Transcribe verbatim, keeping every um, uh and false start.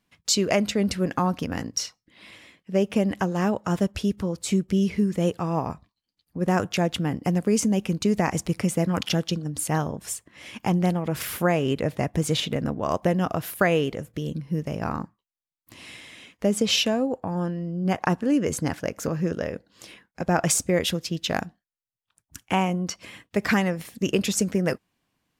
to enter into an argument. They can allow other people to be who they are without judgment. And the reason they can do that is because they're not judging themselves, and they're not afraid of their position in the world. They're not afraid of being who they are. There's a show on, Net, I believe it's Netflix or Hulu, about a spiritual teacher. And the kind of, the interesting thing that